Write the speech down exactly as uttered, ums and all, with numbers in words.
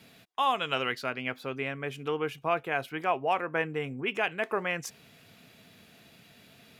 On another exciting episode of the Animation Deliberation Podcast, we got waterbending, we got necromancy,